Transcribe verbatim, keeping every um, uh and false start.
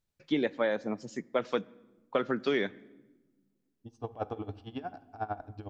Aquiles fue ese, no sé si cuál fue, cuál fue el tuyo. Histopatología, ah, yo